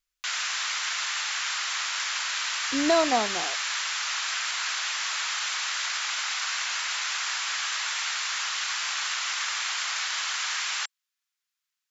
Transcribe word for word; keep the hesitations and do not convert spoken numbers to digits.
No, no, no.